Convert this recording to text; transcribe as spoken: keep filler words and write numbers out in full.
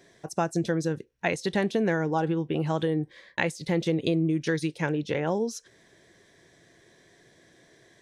Hotspots in terms of ICE detention. There are a lot of people being held in ICE detention in New Jersey County jails.